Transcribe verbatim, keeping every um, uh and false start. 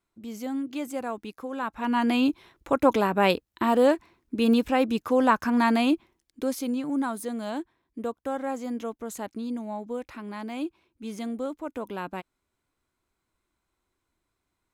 बिजों गेजेराव बिखौ लाफानानै फटक लाबाय आरो बेनिफ्राय बिखौ लाखांनानै दसेनि उनाव जोङो डक्टर राजेन्द्र प्रसादनि न'आवबो थांनानै बिजोंबो फटक लाबाय।